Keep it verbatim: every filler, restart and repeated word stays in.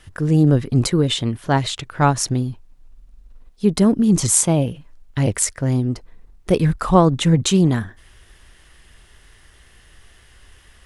A gleam of intuition flashed across me. "You don't mean to say," I exclaimed, "that you're called Georgina?"